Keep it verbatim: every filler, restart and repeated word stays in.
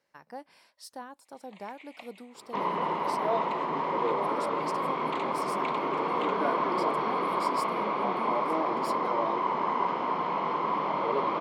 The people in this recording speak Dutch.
staat dat er duidelijkere doelstellingen nodig zijn. Volgens minister van Binnenlandse Zaken is het huidige systeem een bureaucratische norm.